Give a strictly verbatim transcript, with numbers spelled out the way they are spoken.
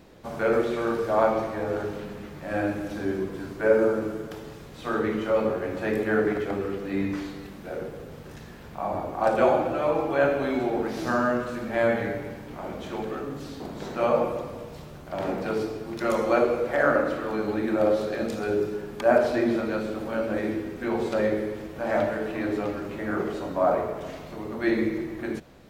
better serve God together and to, to better serve each other and take care of each other's needs better. Uh, I don't know when we will return to having uh, children's stuff. Uh, just we're going to let the parents really lead us into that season as to when they feel safe to have their kids under care of somebody. So we're going to be